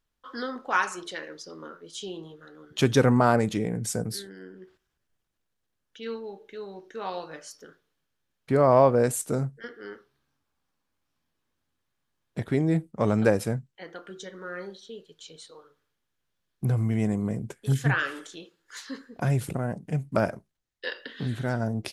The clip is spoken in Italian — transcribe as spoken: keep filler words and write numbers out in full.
Non quasi, cioè, insomma, vicini, ma non... Cioè germanici, nel senso. Mm, più, più, più a ovest. Più a ovest. Mm-mm. E quindi? Olandese? E dopo i germanici che ci sono? Non mi viene in mente. I franchi. Ah, i franchi. Eh beh, i franchi.